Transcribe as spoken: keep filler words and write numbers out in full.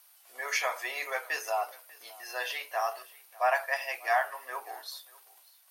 Meu chaveiro é pesado e desajeitado para carregar no meu bolso.